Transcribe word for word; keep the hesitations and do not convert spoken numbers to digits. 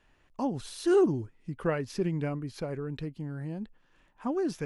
"Oh, Sue!" he cried, sitting down beside her and taking her hand. "How is that?